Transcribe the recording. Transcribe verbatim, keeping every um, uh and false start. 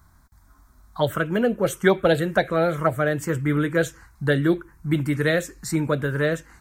El fragment en qüestió presenta clares referències bíbliques de Lluc vint-i-tres cinquanta-tres